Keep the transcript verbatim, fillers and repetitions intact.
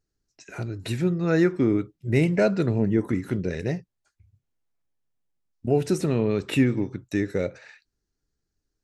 あの自分はよくメインランドの方によく行くんだよね。もう一つの中国っていうか、